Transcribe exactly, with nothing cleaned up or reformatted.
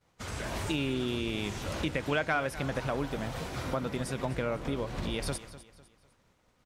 Y, y te cura cada vez que metes la ultimate, cuando tienes el Conqueror activo. Y eso es...